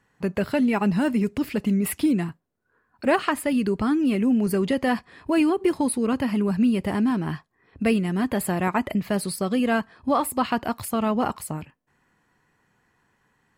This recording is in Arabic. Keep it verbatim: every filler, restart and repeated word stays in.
التخلي عن هذه الطفلة المسكينة. راح السيد بانغ يلوم زوجته ويوبخ صورتها الوهمية أمامه، بينما تسارعت أنفاس الصغيرة وأصبحت أقصر وأقصر.